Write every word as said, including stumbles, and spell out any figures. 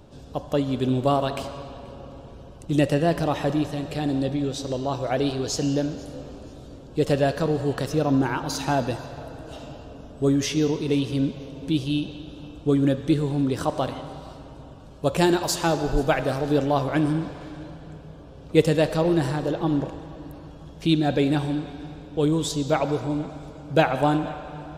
الطيب المبارك لنتذاكر حديثا كان النبي صلى الله عليه وسلم يتذاكره كثيرا مع أصحابه ويشير إليهم به وينبههم لخطره، وكان أصحابه بعده رضي الله عنهم يتذاكرون هذا الأمر فيما بينهم ويوصي بعضهم بعضا